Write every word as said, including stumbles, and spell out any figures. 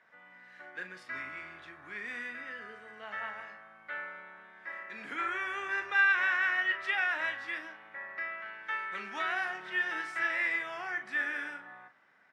They mislead you with a lie. And who am I to judge you on what you say or do?